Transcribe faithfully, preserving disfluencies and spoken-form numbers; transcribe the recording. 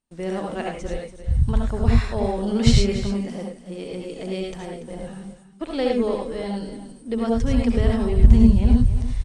beeraha u raaci jiray marka wax oo noloshayda ka mid ahayd ayay tahay beeraha kolleybo dhibaatooyinka beeraha way badan yihiin